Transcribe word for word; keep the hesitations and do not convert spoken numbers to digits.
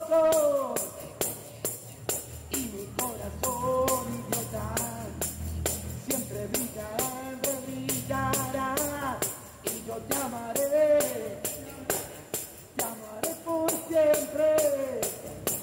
Y mi corazón idiota siempre brillará, brillará, y yo te amaré, te amaré por siempre.